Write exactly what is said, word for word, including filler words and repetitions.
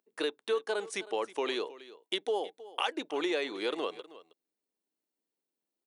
Crypto currency portfolio ഇപ്പോ അടിപൊളിയായി ഉയർന്നു വന്നു.